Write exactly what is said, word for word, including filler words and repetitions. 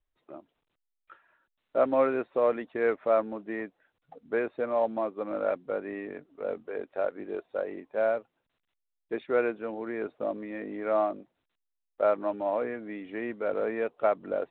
در مورد سوالی که فرمودید به اسم امام معظم رهبری و به تعبیر صحیح‌تر کشور جمهوری اسلامی ایران برنامه‌های ویژه‌ای برای قبل از